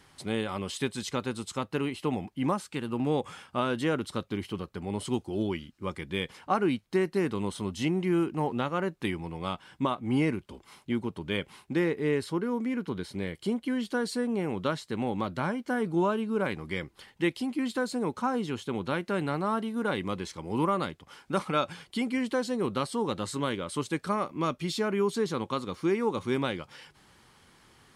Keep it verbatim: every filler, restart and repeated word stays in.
ね、あの私鉄地下鉄使ってる人もいますけれども、あ ジェイアール 使ってる人だってものすごく多いわけで、ある一定程度のその人流の流れっていうものが、まあ、見えるということで、で、えー、それを見るとですね、緊急事態宣言を出しても、まあ、大体ごわりぐらいの減で、緊急事態宣言を解除しても大体ななわりぐらいまでしか戻らないと。だから緊急事態宣言を出そうが出すまいが、そしてか、まあ、ピーシーアール 陽性者の数が増えようが増えまいが、